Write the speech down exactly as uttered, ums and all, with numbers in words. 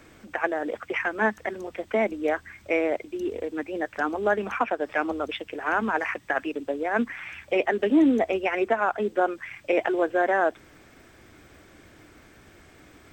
على الاقتحامات المتتالية لمدينة رام الله، لمحافظة رام الله بشكل عام على حد تعبير البيان. البيان يعني دعا أيضا الوزارات